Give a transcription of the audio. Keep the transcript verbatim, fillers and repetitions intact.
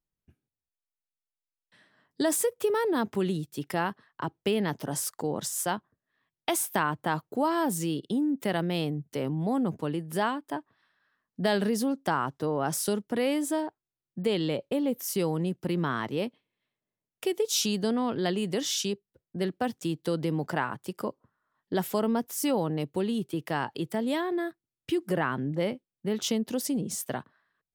La settimana politica, appena trascorsa, è stata quasi interamente monopolizzata dal risultato a sorpresa delle elezioni primarie che decidono la leadership del Partito Democratico, la formazione politica italiana più grande del centrosinistra.